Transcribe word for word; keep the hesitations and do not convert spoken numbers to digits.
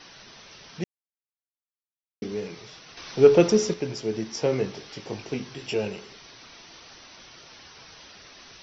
Wings. The participants were determined to complete the journey.